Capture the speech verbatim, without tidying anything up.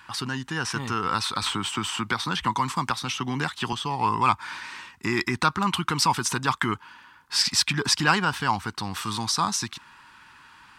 personnalité à, cette, ouais. à, à ce, ce, ce personnage qui est encore une fois un personnage secondaire qui ressort, euh, voilà. Et t'as plein de trucs comme ça en fait, c'est-à-dire que ce qu'il, ce qu'il arrive à faire en fait en faisant ça, c'est qu'il